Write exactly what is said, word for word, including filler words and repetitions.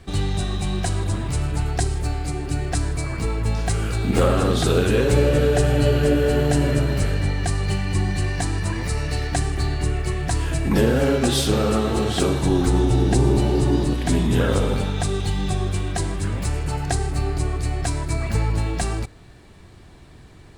На заре небеса зовут меня.